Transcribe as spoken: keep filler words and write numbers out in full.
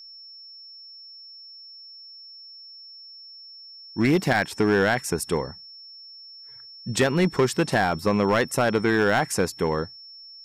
Reattach the rear access door. Gently push the tabs on the right side of the rear access door